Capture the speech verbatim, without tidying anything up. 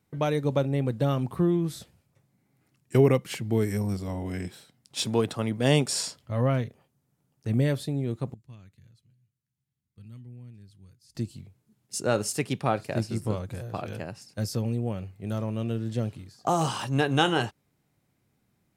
Everybody go by the name of Dom Cruz. Yo, what up? It's your boy Ill as always. It's your boy Tony Banks. All right. They may have seen you a couple podcasts, man. But number one is what? Sticky. Uh, the Sticky Podcast. Sticky is Podcast. The podcast. Yeah. That's the only one. You're not on none of the junkies. Oh, n- none of.